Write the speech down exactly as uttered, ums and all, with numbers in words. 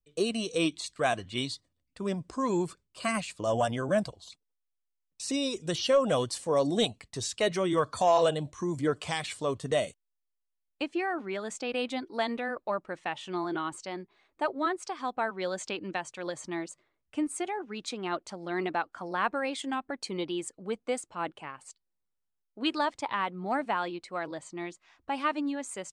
eighty-eight strategies to improve cash flow on your rentals. See the show notes for a link to schedule your call and improve your cash flow today. If you're a real estate agent, lender, or professional in Austin that wants to help our real estate investor listeners, consider reaching out to learn about collaboration opportunities with this podcast. We'd love to add more value to our listeners by having you assist